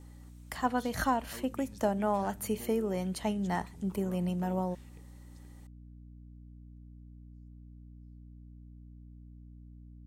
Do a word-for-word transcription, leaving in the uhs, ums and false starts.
Cafodd ei chorff ei gludo nôl at ei theulu yn China yn dilyn ei marwolaeth.